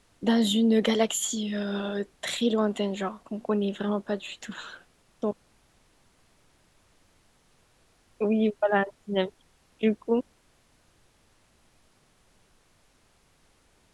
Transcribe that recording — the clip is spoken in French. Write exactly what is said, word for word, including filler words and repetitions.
dans une galaxie euh, très lointaine, genre, qu'on connaît vraiment pas du tout. Donc, oui, voilà, dynamique. Du coup,